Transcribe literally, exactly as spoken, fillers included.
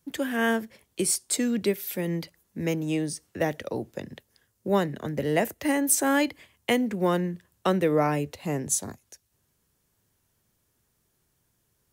to have is two different menus that opened. One on the left-hand side and one on the right-hand side.